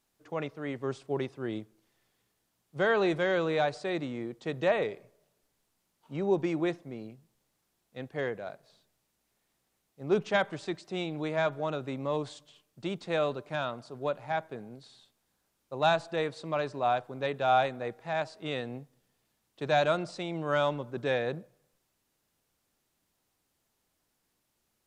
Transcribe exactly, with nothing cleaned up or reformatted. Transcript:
twenty-three, verse forty-three, "Verily, verily, I say to you, today you will be with me in paradise." In Luke chapter sixteen, we have one of the most detailed accounts of what happens the last day of somebody's life when they die and they pass in to that unseen realm of the dead.